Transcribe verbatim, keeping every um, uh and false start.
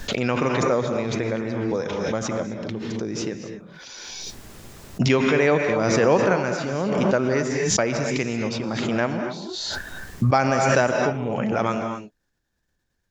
Y no creo que Estados Unidos tenga el mismo poder, básicamente es lo que estoy diciendo. Yo creo que va a ser otra nación y tal vez países que ni nos imaginamos van a estar como en la vanguardia.